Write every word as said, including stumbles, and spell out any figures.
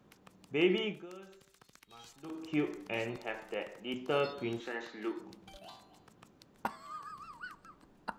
Baby girls must look cute and have that little princess look.